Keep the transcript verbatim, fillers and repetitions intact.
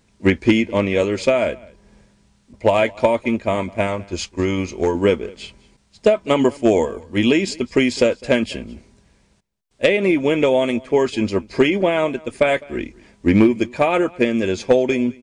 Repeat on the other side. Apply caulking compound to screws or rivets. Step number four, release the preset tension. A and E window awning torsions are pre-wound at the factory. Remove the cotter pin that is holding